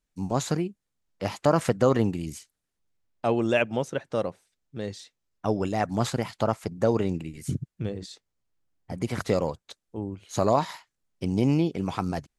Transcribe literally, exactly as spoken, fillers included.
مصري احترف في الدوري الانجليزي. اول لاعب مصري احترف. ماشي. اول لاعب مصري احترف في الدوري الانجليزي. ماشي. هديك اختيارات: قول. صلاح، النني، المحمدي.